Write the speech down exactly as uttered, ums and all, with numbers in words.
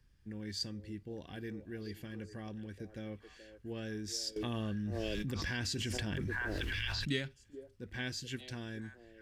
annoys some people. I didn't really find a problem with it though, was um, the passage of time. Yeah. The passage of time